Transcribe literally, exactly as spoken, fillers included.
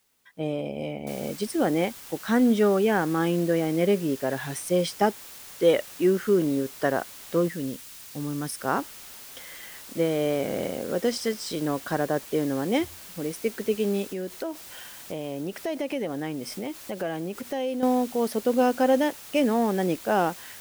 えー実はね、こう感情やマインドやエネルギーから発生したっていうふうに言ったらどういうふうに思いますか？で、私たちの体っていうのはね、ホリスティック的に言うと、えー肉体だけではないんですね。だから肉体のこう外側からだけの何か